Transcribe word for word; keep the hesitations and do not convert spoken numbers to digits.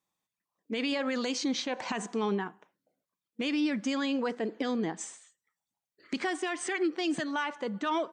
Maybe a relationship has blown up. Maybe you're dealing with an illness. Because there are certain things in life that don't